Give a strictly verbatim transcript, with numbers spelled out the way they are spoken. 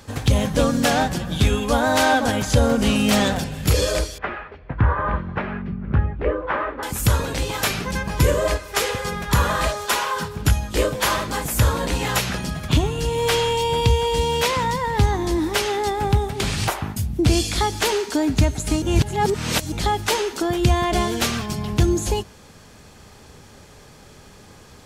Cadona, you are my Sonia. You are my Sonia. You, you are, are, you are my Sonia. Hey, देखा तुमको जब से इतना देखा तुमको यारा तुमसे